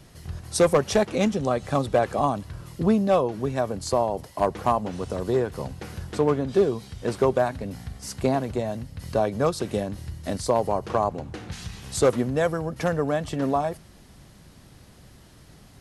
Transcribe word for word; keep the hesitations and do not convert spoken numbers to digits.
So if our check engine light comes back on, we know we haven't solved our problem with our vehicle. So what we're going to do is go back and scan again, diagnose again, and solve our problem. So if you've never turned a wrench in your life,